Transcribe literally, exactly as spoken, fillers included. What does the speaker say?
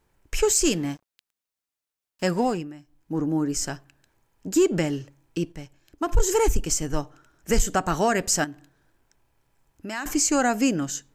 «Ποιος είναι?» «Εγώ είμαι», μουρμούρισα. «Γκίμπελ», είπε. «Μα πώς βρέθηκες εδώ? Δεν σου τα απαγόρεψαν?» «Με άφησε ο Ραβίνος»,